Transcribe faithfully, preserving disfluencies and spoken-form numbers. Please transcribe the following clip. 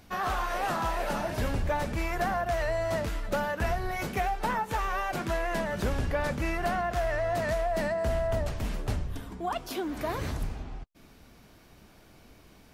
झुमका गिरा रे बरेली के बाजार में, झुमका गिरा रे। What झुमका?